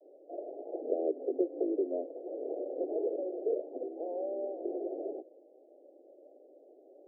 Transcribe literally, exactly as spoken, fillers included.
That's defeating us.